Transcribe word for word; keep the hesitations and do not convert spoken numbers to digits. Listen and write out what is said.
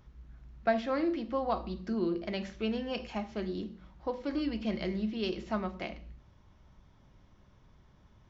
By showing people what we do and explaining it carefully, hopefully we can alleviate some of that